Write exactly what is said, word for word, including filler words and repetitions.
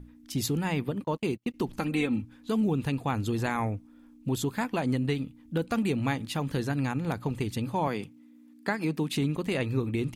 Chỉ số này vẫn có thể tiếp tục tăng điểm do nguồn thanh khoản dồi dào. Một số khác lại nhận định đợt tăng điểm mạnh trong thời gian ngắn là không thể tránh khỏi. Các yếu tố chính có thể ảnh hưởng đến